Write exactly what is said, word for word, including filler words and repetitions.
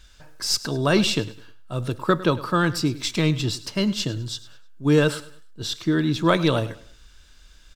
escalation of the cryptocurrency exchange's tensions with the securities regulator.